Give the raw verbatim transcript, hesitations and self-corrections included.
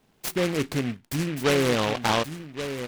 thing, it can derail our... Derail.